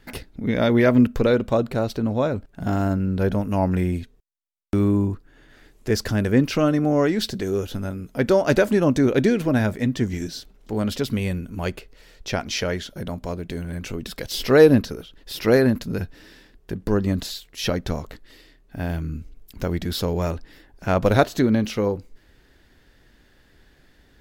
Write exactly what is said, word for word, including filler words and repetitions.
We uh, we haven't put out a podcast in a while, and I don't normally do this kind of intro anymore. I used to do it, and then I don't. I definitely don't do it. I do it when I have interviews, but when it's just me and Mike chatting shite, I don't bother doing an intro. We just get straight into it, straight into the the brilliant shite talk um, that we do so well. Uh, but I had to do an intro